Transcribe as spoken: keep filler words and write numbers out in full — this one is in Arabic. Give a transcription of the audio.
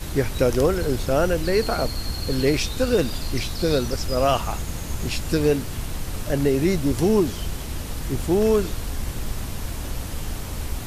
يحتاجون الإنسان اللي يتعب، اللي يشتغل يشتغل بس براحة، يشتغل أنه يريد يفوز يفوز